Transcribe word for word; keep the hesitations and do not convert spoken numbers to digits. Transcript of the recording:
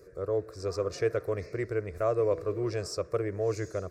rok za završetak onih pripremnih radova produžen sa prvog ožujka na